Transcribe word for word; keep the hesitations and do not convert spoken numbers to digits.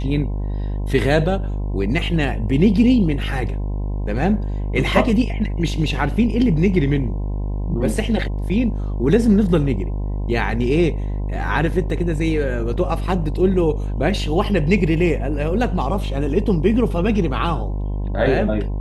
ماشيين في غابه وان احنا بنجري من حاجه. تمام. الحاجه دي احنا مش مش عارفين ايه اللي بنجري منه، بس احنا خايفين ولازم نفضل نجري. يعني ايه، عارف انت كده زي ما توقف حد تقول له ماشي هو احنا بنجري ليه؟ يقول لك ما اعرفش، انا لقيتهم بيجروا فبجري معاهم. ايوه ايوه